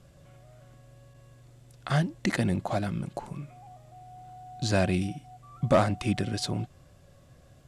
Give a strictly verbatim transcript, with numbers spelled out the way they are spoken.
አንድ ቀን እንኳን አላመንኩም ዛሬ በአንተ የደረሰውን